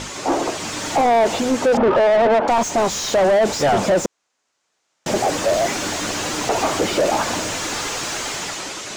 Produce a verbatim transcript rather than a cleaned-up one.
Uh, can you give me uh, real fast now, Shoaib? Yeah. Because up there. Push it off.